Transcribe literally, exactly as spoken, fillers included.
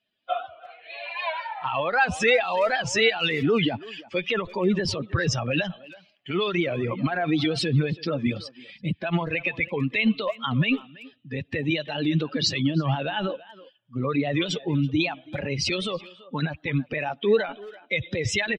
Ahora sí, ahora sí, aleluya. Fue que los cogí de sorpresa, ¿verdad? Gloria a Dios, maravilloso es nuestro Dios. Estamos requete contentos, amén, de este día tan lindo que el Señor nos ha dado. Gloria a Dios, un día precioso, unas temperaturas especiales